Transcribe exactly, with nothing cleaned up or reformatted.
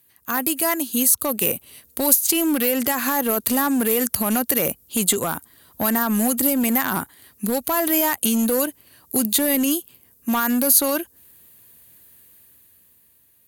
ᱟᱹᱰᱤᱜᱟᱱ ᱦᱤᱸᱥ ᱠᱚᱜᱮ ᱯᱚᱥᱪᱤᱢ ᱨᱮᱞ ᱰᱟᱦᱟᱨ ᱨᱚᱛᱞᱟᱢ ᱨᱮᱞ ᱛᱷᱚᱱᱚᱛ ᱨᱮ ᱦᱤᱡᱩᱜᱼᱟ᱾ ᱚᱱᱟ ᱢᱩᱫᱽᱨᱮ ᱢᱮᱱᱟᱜᱼᱟ ᱵᱷᱳᱯᱟᱞ ᱨᱮᱭᱟᱜ ᱤᱱᱫᱳᱨ, ᱩᱡᱡᱚᱭᱤᱱᱤ, ᱢᱟᱱᱫᱚᱥᱳᱨ,